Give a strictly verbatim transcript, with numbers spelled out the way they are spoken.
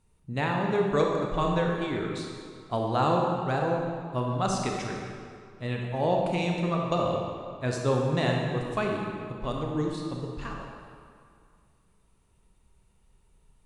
Now there broke upon their ears a loud rattle of musketry, and it all came from above, as though men were fighting upon the roofs of the palace.